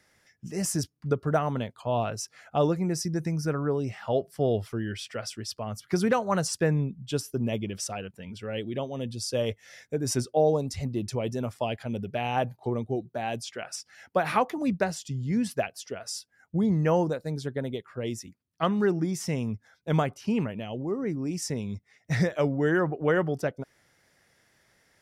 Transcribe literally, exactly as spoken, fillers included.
This is the predominant cause. Uh, looking to see the things that are really helpful for your stress response, because we don't want to spin just the negative side of things, right? We don't want to just say that this is all intended to identify kind of the bad, quote unquote, bad stress. But how can we best use that stress? We know that things are going to get crazy. I'm releasing, and my team right now, we're releasing a wearable, wearable technology